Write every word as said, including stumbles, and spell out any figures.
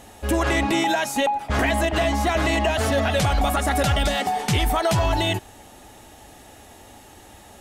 To the dealership, presidential leadership. And the man was a shot in the bed. If I no money.